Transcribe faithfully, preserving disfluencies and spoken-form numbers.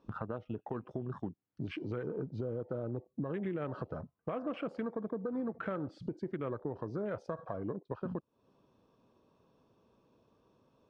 חדש לכל תחום לחוד. זה, זה, אתה מראים לי להנחתה. ואז מה שעשינו קודם כל, בנינו כאן ספציפית ללקוח הזה, עשה פיילוט, ואחרי חודש